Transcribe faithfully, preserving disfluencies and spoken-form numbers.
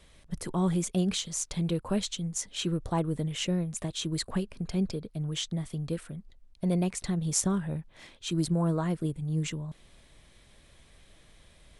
But to all his anxious, tender questions, she replied with an assurance that she was quite contented and wished nothing different. And the next time he saw her, she was more lively than usual.